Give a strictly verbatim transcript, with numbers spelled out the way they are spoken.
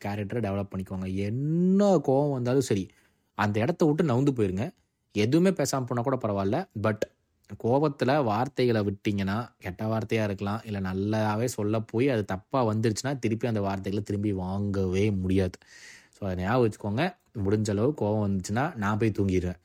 கேரக்டரை டெவலப் பண்ணிக்கோங்க. என்ன கோவம் வந்தாலும் சரி அந்த இடத்த விட்டு நவுந்து போயிருங்க. எதுவுமே பேசாமல் போனால் கூட பரவாயில்ல. பட் கோபத்தில் வார்த்தைகளை விட்டிங்கன்னா, கெட்ட வார்த்தையாக இருக்கலாம் இல்லை நல்லாவே சொல்ல போய் அது தப்பாக வந்துருச்சுன்னா திருப்பி அந்த வார்த்தைகளை திரும்பி வாங்கவே முடியாது. ஸோ அதை ஞாபகம் வச்சுக்கோங்க. முடிஞ்ச அளவு கோபம் வந்துச்சுன்னா நான் போய் தூங்கிடுவேன்.